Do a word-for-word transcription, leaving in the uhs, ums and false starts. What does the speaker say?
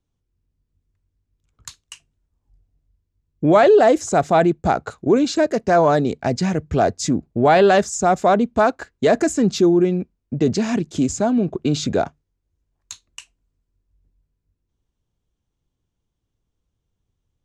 Wildlife Safari Park wurin shaƙatawa ne a Jihar Plateau. Wildlife Safari Park ya kasance wurin da jihar ke samun kuɗin shiga.